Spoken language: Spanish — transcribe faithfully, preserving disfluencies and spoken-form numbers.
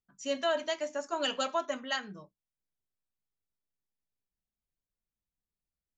Siento ahorita que estás con el cuerpo temblando.